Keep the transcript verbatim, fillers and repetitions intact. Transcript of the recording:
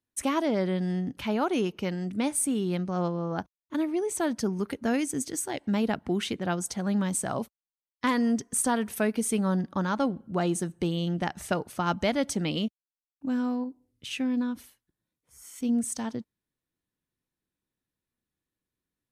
scattered and chaotic and messy and blah, blah, blah, blah. And I really started to look at those as just like made up bullshit that I was telling myself, and started focusing on, on other ways of being that felt far better to me. Well, sure enough, things started